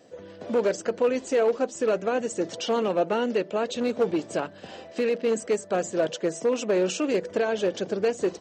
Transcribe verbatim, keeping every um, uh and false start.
Bugarska policija uhapsila dvadeset članova bande plaćenih ubica. Filipinske spasilačke službe još uvijek traže četrdeset